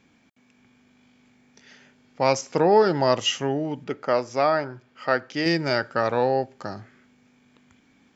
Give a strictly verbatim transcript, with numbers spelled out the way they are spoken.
Построй маршрут до Казань хоккейная коробка.